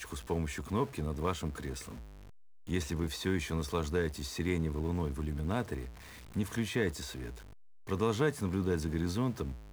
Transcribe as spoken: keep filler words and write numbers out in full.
с помощью кнопки над вашим креслом. Если вы все еще наслаждаетесь сиреневой луной в иллюминаторе, не включайте свет. Продолжайте наблюдать за горизонтом